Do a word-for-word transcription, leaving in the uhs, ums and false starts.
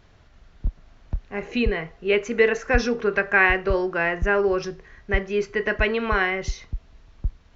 афина я тебе расскажу кто такая долгая заложит надеюсь ты это понимаешь